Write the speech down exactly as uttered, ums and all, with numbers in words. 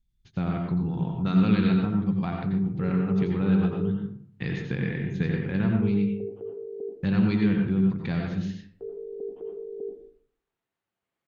Estaba como dándole lata a mi papá que me comprara una figura de Batman. Este, se- era muy, era muy divertido porque a veces